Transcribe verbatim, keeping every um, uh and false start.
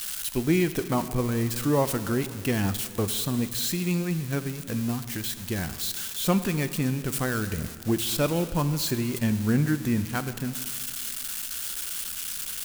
It's believed that Mount Pelée threw off a great gasp of some exceedingly heavy and noxious gas, something akin to fire damp, which settled upon the city and rendered the inhabitants